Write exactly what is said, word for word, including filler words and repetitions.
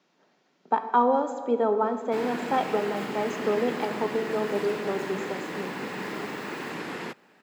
But ours be the one standing aside when my friends donate and hoping nobody notices me.